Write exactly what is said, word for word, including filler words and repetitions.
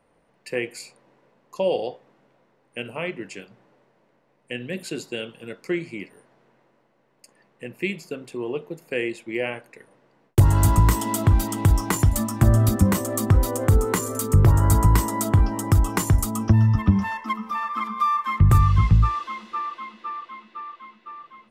takes coal and hydrogen and mixes them in a preheater and feeds them to a liquid phase reactor.